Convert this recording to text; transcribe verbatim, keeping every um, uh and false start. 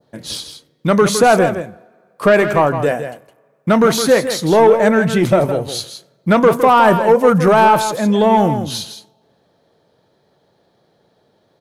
Number seven, credit card debt. Number six, low energy levels. Number five, overdrafts and loans.